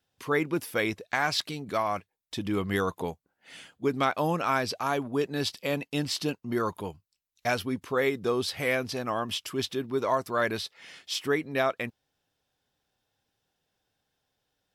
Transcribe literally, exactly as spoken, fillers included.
prayed with faith, asking God to do a miracle. With my own eyes, I witnessed an instant miracle. As we prayed, those hands and arms twisted with arthritis straightened out and